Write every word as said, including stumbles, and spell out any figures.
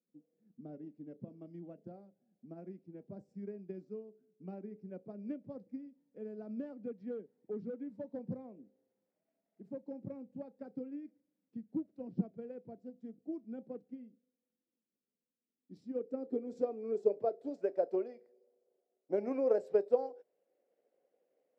Marie qui n'est pas Mami Wata, Marie qui n'est pas sirène des eaux, Marie qui n'est pas n'importe qui, elle est la mère de Dieu. Aujourd'hui, il faut comprendre. Il faut comprendre, toi, catholique, qui coupe ton chapelet parce que tu écoutes n'importe qui. Ici, autant que nous sommes, nous ne sommes pas tous des catholiques, mais nous nous respectons.